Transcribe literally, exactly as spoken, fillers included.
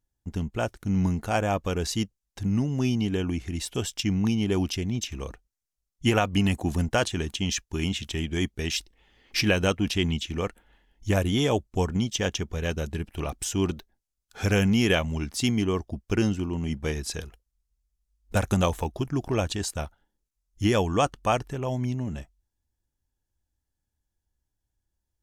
întâmplat când mâncarea a părăsit nu mâinile lui Hristos, ci mâinile ucenicilor. El a binecuvântat cele cinci pâini și cei doi pești și le-a dat ucenicilor, iar ei au pornit ceea ce părea de-a dreptul absurd, hrănirea mulțimilor cu prânzul unui băiețel. Dar când au făcut lucrul acesta, ei au luat parte la o minune.